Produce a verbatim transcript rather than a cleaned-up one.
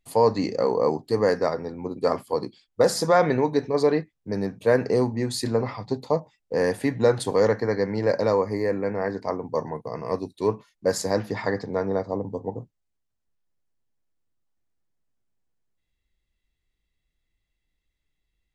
فاضي او او تبعد عن المدن دي على الفاضي. بس بقى من وجهة نظري، من البلان A وبي وسي اللي انا حاططها، آه، في بلان صغيرة كده جميلة، الا وهي اللي انا عايز اتعلم برمجة. انا اه دكتور، بس هل في حاجة تمنعني ان أنا اتعلم برمجة؟